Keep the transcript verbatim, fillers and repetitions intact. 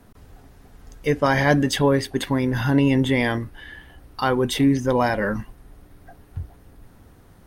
If I had the choice between honey and jam, I would choose the latter.